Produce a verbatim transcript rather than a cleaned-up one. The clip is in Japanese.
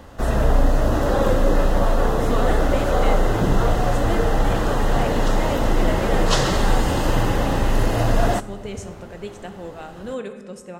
とかできた方が能力としては